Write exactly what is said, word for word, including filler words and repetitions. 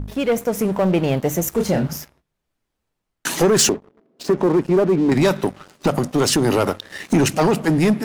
estos inconvenientes. Escuchemos. Por eso, se corregirá de inmediato la facturación errada y los pagos pendientes